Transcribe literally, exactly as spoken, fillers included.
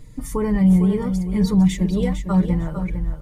fueron añadidos en su mayoría a ordenador.